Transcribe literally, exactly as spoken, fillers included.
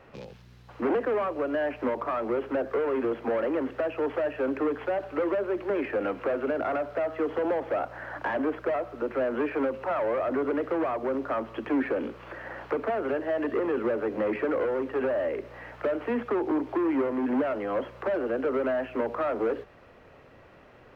The Nicaragua National Congress met early this morning in special session to accept the resignation of President Anastasio Somoza and discuss the transition of power under the Nicaraguan Constitution. The president handed in his resignation early today. Francisco Urcullo Millanos, president of the National Congress,